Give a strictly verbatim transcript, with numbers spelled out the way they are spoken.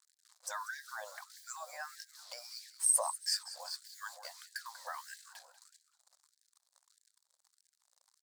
The Reverend William D. Fox was born in Cumberland.